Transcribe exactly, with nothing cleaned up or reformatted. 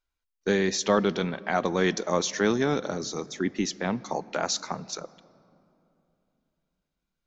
They started in Adelaide, Australia as a three-piece band called Das Concept.